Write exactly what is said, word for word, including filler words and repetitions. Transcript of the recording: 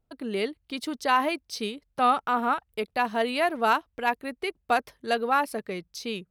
लेल किछु चाहैत छी तँ अहाँ एकटा हरियर वा प्राकृतिक पथ लगबा सकैत छी।